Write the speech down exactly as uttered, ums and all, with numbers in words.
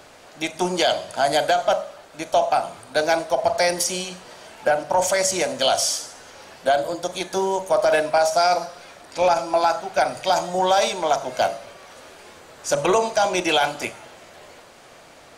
ditunjang, hanya dapat ditopang dengan kompetensi dan profesi yang jelas. Dan untuk itu Kota Denpasar telah melakukan, telah mulai melakukan sebelum kami dilantik